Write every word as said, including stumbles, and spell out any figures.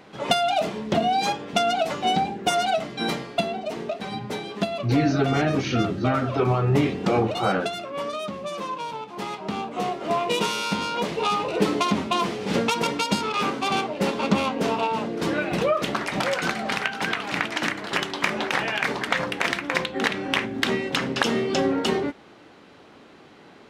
Diese Menschen sollte man nicht aufhalten.